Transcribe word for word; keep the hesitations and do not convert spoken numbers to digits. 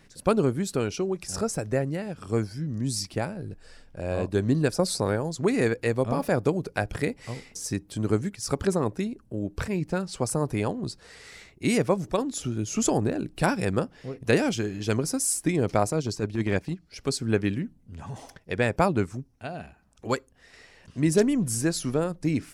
C'est pas une revue, c'est un show, oui, qui sera sa dernière revue musicale euh, oh. de dix-neuf cent soixante et onze. Oui, elle, elle va pas oh. en faire d'autres après. Oh. C'est une revue qui sera présentée au printemps soixante et onze. Et elle va vous prendre sous, sous son aile, carrément. Oui. D'ailleurs, je, j'aimerais ça citer un passage de sa biographie. Je ne sais pas si vous l'avez lu. Non. Eh bien, elle parle de vous. Ah. Oui. Mes amis me disaient souvent « T'es